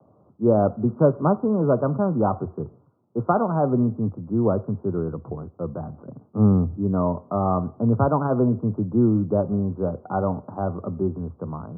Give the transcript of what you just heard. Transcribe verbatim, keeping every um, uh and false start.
Yeah, because my thing is, like, I'm kind of the opposite. If I don't have anything to do, I consider it a poor, a bad thing. Mm. You know, um, and if I don't have anything to do, that means that I don't have a business to mind.